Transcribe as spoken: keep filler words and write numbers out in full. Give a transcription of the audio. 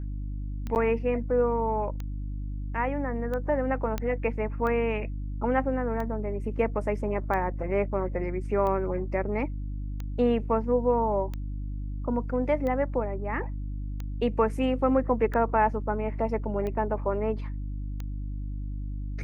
Por ejemplo, hay una anécdota de una conocida que se fue a una zona rural donde ni siquiera pues hay señal para teléfono, televisión o internet, y pues hubo como que un deslave por allá, y pues sí, fue muy complicado para su familia estarse comunicando con ella.